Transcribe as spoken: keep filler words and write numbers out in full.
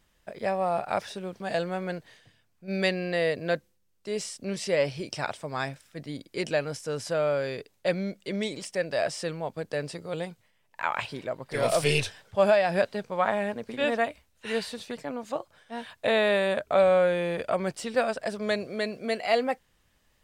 Jeg var absolut med Alma, men, men øh, når det, nu siger jeg helt klart for mig, fordi et eller andet sted, så øh, Emils den der selvmord på et dansegulv, ikke? Jeg var helt op at køre. Det var fedt. Og, prøv at høre, jeg har hørt det på vej herhen i bilen fedt. i dag, fordi jeg synes virkelig, han var fed. Ja. Øh, og, og Mathilde også, altså, men, men, men Alma